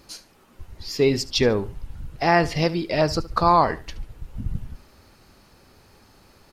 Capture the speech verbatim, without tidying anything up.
says Joe, "as heavy as a cart."